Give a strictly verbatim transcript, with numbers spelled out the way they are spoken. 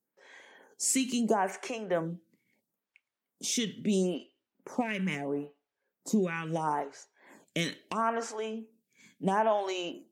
Seeking God's kingdom should be primary to our lives. And honestly, not only